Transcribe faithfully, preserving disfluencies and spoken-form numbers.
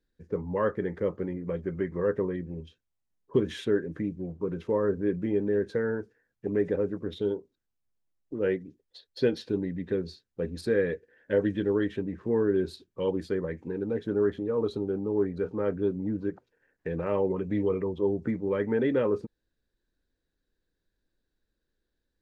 if the marketing company, like the big record labels, push certain people, but as far as it being their turn, it make a hundred percent like sense to me, because like you said, every generation before this always say like, man, the next generation, y'all listen to noise, that's not good music, and I don't want to be one of those old people like, man, they not listening.